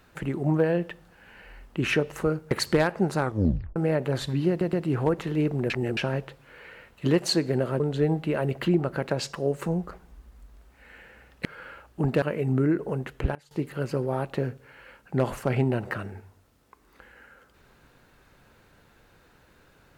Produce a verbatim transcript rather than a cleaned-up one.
für die Umwelt, die Schöpfe. Experten sagen mehr, dass wir, die heute lebende Menschheit, die letzte Generation sind, die eine Klimakatastrophe und darin in Müll- und Plastikreservate noch verhindern kann.